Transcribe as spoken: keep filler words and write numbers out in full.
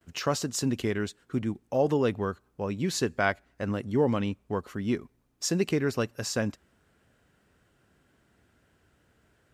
of trusted syndicators who do all the legwork while you sit back and let your money work for you. Syndicators like Ascent